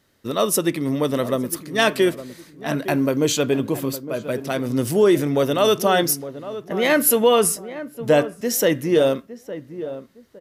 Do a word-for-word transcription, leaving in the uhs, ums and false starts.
There's another tzaddikim even more than Avraham, Yitzchak, and Yaakov, and, and by Moshe Rabbeinu Gufos by, by time of Nevuah, even more than other times. And the answer was that this idea